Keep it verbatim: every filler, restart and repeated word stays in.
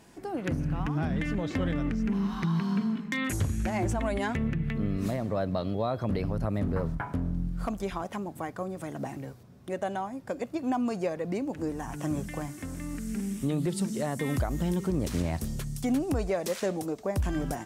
一人ですか？はい、いつも一人なんです。Đã hẹn xong rồi nhá. Ừ, mấy ông rồi anh bận quá không điện hỏi thăm em được. Không chỉ hỏi thăm một vài câu như vậy là bạn được. Người ta nói cần ít nhất năm mươi giờ để biến một người lạ thành người quen. Nhưng tiếp xúc với ai tôi cũng cảm thấy nó cứ nhạt nhạt. chín mươi giờ để từ một người quen thành người bạn.